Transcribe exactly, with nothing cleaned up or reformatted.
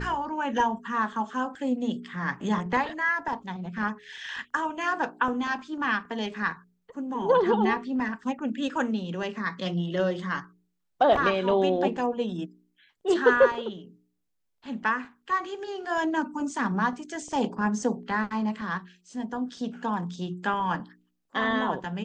เขารวยเราพาเขาเข้าคลินิกค่ะอยากได้หน้าแบบไหนนะคะเอาหน้าแบบเอาหน้าพี่มาร์คไปเลยค่ะคุณหมอทำหน้าพี่มาร์คให้คุณพี่คนนี้ด้วยค่ะอย่างนี้เลยค่ะเปิดพาเมนูเขาบินไปเกาหลีใช่เห็นปะการที่มีเงินนะคุณสามารถที่จะเสกความสุขได้นะคะฉะนั้นต้องคิดก่อนคิดก่อนคอ้าวามหล่อแต่ไม่